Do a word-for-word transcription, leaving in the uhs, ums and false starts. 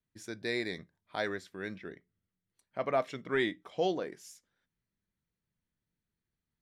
sedating, high risk for injury. How about option three, Colace?